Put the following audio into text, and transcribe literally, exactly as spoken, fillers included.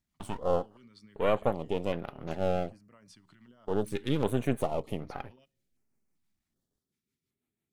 说哦，我要逛的店在哪，然后我就直接，因为我是去找品牌，